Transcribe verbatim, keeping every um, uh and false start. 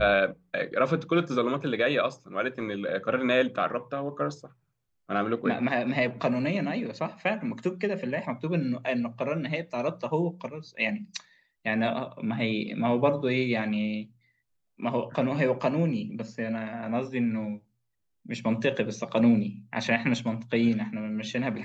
فرفضت كل التظلمات اللي جايه اصلا، وقالت ان القرار النهائي بتاع الرابطه هو القرار الصح. انا اعمل لكم ما ايه؟ ما ما هي قانونيا ايوه صح فعلا مكتوب كده في اللائحه، مكتوب انه ان القرار النهائي بتاع الرابطه هو القرار يعني يعني ما هي ما هو برضه ايه يعني ما هو قانون هو قانوني، بس انا انا قصدي انه مش منطقي بس قانوني، عشان احنا مش منطقيين، احنا ماشيينها